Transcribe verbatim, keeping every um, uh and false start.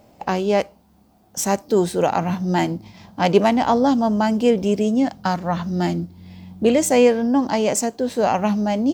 ayat satu surah Ar-Rahman, ha, di mana Allah memanggil dirinya Ar-Rahman. Bila saya renung ayat satu surah Ar-Rahman ni,